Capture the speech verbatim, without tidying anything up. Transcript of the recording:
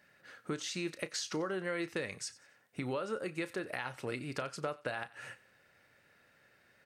who achieved extraordinary things. He was a gifted athlete. He talks about that.